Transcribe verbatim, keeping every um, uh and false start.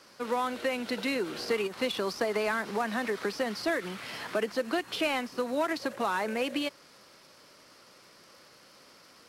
The wrong thing to do. City officials say they aren't one hundred percent certain, but it's a good chance the water supply may be